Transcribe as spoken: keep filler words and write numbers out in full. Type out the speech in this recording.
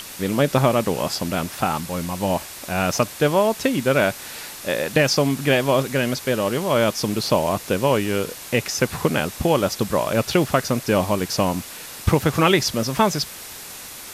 vill man inte höra då som den fanboy man var. Eh, så att det var tidigare. Eh, det som grej, var, grejen med spelradio var ju att, som du sa, att det var ju exceptionellt påläst och bra. Jag tror faktiskt inte jag har liksom professionalismen som fanns i